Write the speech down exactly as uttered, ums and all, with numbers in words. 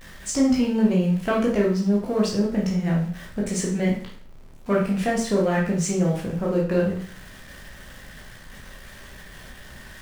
Stintane Levine felt that there was no course open to him but to submit, or to confess to a lack of zeal for the public good.